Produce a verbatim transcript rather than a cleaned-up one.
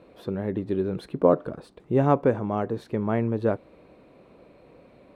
सुना है DJ rhythms की पॉडकास्ट। यहाँ पे हम आर्टिस्ट के माइंड में जा